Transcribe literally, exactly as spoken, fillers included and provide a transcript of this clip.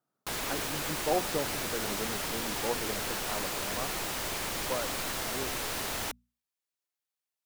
I, we both don't think that they're going to win this game. We both are going to pick Alabama. But with